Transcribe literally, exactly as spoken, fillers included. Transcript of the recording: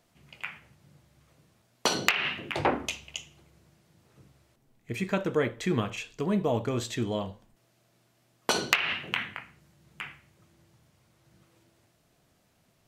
If you cut the brake too much, the wing ball goes too low.